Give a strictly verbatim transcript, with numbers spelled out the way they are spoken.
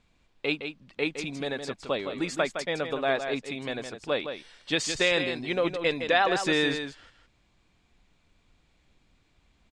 Eight, eighteen minutes of play, or at least like ten of the last eighteen minutes of play. Just standing. You know, and Dallas is